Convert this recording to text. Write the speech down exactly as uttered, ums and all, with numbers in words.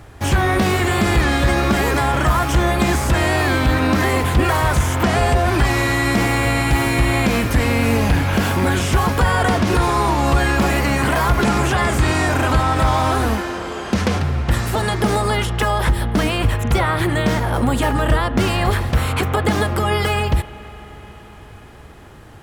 Ярмо рабів і впадем на коліна.